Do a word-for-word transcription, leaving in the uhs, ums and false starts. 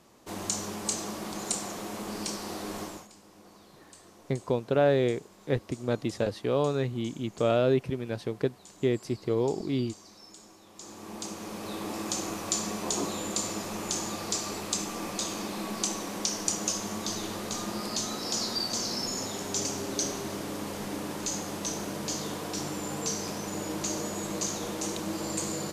en contra de estigmatizaciones y, y toda la discriminación que, que existió y